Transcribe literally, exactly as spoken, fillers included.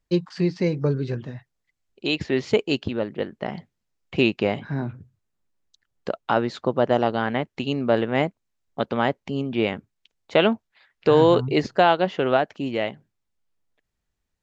एक स्विच से एक बल्ब भी जलता है। एक स्विच से एक ही बल्ब जलता है। ठीक है। हाँ। तो अब इसको पता लगाना है, तीन बल्ब हैं और तुम्हारे तीन जे हैं। चलो, तो हाँ हाँ। इसका अगर शुरुआत की जाए